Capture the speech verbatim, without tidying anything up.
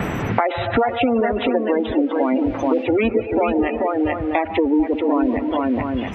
by stretching them to the breaking point with redeployment after redeployment.